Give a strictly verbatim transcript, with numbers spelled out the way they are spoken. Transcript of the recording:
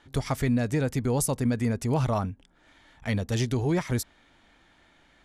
تحف نادرة بوسط مدينة وهران، أين تجده يحرس